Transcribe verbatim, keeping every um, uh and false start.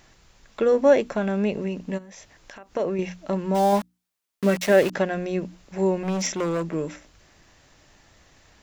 global economic weakness coupled with a more mature economy would mean slower growth